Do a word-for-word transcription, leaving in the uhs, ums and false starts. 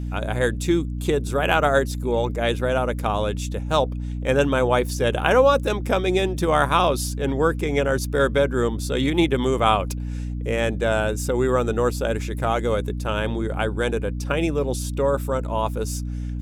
I hired two kids right out of art school, guys right out of college to help. And then my wife said, I don't want them coming into our house and working in our spare bedroom, so you need to move out. And uh, so we were on the north side of Chicago at the time. We, I rented a tiny little storefront office